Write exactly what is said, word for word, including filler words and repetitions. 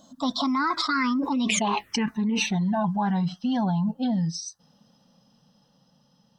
They cannot find an exact definition of what a feeling is.